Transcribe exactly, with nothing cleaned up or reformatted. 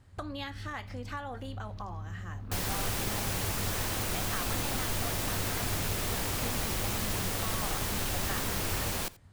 ตรงเนี้ยค่ะคือถ้าเรารีบเอาออกอะค่ะมันก็แต่ถามว่าในอนาคตสามารถขึ้นอีกได้ไหมก็มีโอกาส